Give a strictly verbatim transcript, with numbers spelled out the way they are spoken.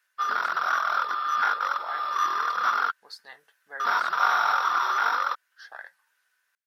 was named very soon. Shire.